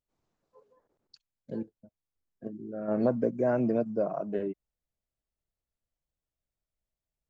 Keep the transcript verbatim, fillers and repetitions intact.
ال- المادة الجاية عندي مادة عادية.